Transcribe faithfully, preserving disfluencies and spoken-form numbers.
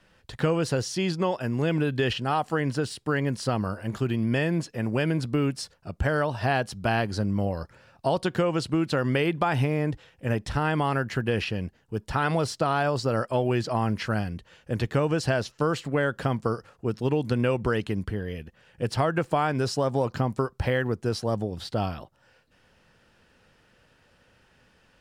Tecovas has seasonal and limited edition offerings this spring and summer, including men's and women's boots, apparel, hats, bags, and more. All Tecovas boots are made by hand in a time-honored tradition with timeless styles that are always on trend. And Tecovas has first wear comfort with little to no break-in period. It's hard to find this level of comfort paired with this level of style.